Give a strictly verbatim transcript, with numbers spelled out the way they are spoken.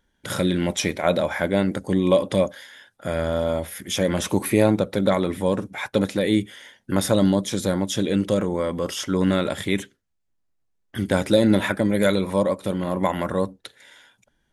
تخلي الماتش يتعاد او حاجه. انت كل لقطه آه في- شيء مشكوك فيها انت بترجع للفار، حتى بتلاقي مثلا ماتش زي ماتش الانتر وبرشلونه الاخير، انت هتلاقي ان الحكم رجع للفار اكتر من اربع مرات.